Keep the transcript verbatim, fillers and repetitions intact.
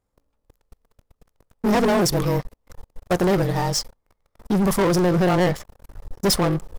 We haven't always been here, but the neighborhood has. Even before it was a neighborhood on Earth. This one